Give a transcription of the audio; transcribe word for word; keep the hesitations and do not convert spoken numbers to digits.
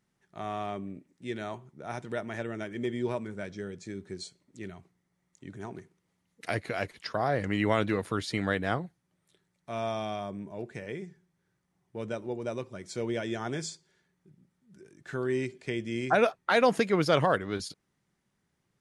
Um, you know, I have to wrap my head around that. Maybe you'll help me with that, Jared, too, because, you know, you can help me. I could, I could try. I mean, you want to do a first team right now? Um, okay. Well, that what would that look like? So we got Giannis, Curry, K D. I don't, I don't think it was that hard. It was